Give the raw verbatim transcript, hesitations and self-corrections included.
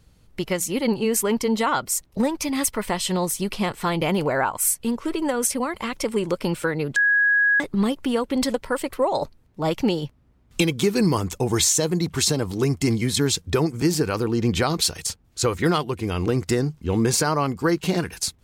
Because you didn't use LinkedIn Jobs. LinkedIn has professionals you can't find anywhere else, including those who aren't actively looking for a new job but might be open to the perfect role, like me. In a given month, over seventy percent of LinkedIn users don't visit other leading job sites. So if you're not looking on LinkedIn, you'll miss out on great candidates